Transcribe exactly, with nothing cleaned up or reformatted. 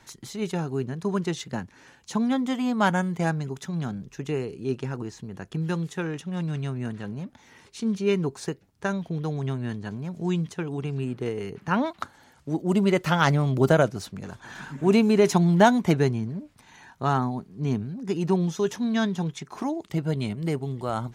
시리즈하고 있는 두 번째 시간 청년들이 말하는 대한민국 청년 주제 얘기하고 있습니다. 김병철 청년유니온위원장님, 신지혜 녹색당 공동운영위원장님, 우인철 우리미래당 우리미래당 아니면 못 알아듣습니다. 우리미래정당 대변인 님, 그 이동수 청년정치 크루 대변인 네 분과